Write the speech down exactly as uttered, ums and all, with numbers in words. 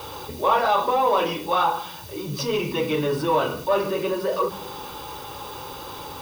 Wale ambao walikuwa nchi ilitengenezewa walitengenezewa